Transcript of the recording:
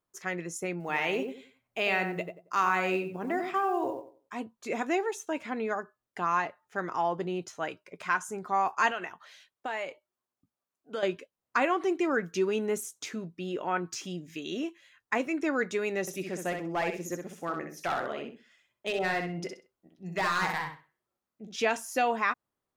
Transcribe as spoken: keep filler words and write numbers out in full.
kind of the same way. Right. And, and I wonder how I have they ever like how New York got from Albany to like a casting call? I don't know. But like, I don't think they were doing this to be on T V. I think they were doing this because, because like life is a performance, darling. And that just so